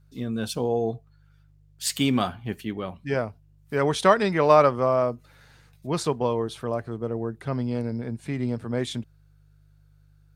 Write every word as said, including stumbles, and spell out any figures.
in this whole schema, if you will. Yeah. Yeah. We're starting to get a lot of uh, whistleblowers, for lack of a better word, coming in and, and feeding information.